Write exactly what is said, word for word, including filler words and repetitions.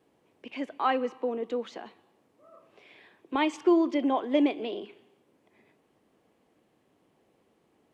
because I was born a daughter. My school did not limit me.